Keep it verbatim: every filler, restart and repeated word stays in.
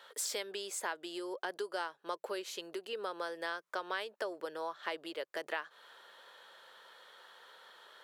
ꯁꯦꯝꯕꯤ ꯁꯥꯕꯤꯌꯨ, ꯑꯗꯨꯒ ꯃꯈꯣꯏꯁꯤꯡꯗꯨꯒꯤ ꯃꯃꯜꯅ ꯀꯃꯥꯏ ꯇꯧꯕꯅꯣ ꯍꯥꯏꯕꯤꯔꯛꯀꯗ꯭ꯔꯥ?